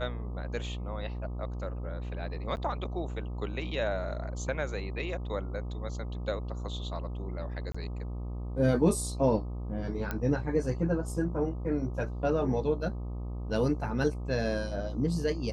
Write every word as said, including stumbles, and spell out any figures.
ما قدرش ان هو يحرق اكتر في الاعدادي. هو انتوا عندكم في الكليه سنه زي ديت، ولا انتوا مثلا بتبداوا التخصص على طول او حاجه زي كده؟ آه، بص اه يعني عندنا حاجة زي كده، بس انت ممكن تتفادى الموضوع ده لو انت عملت آه، مش زي